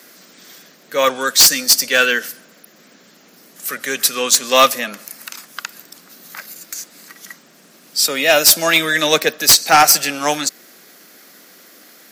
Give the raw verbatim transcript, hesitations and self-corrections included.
God works things together for good to those who love Him. So yeah, this morning we're going to look at this passage in Romans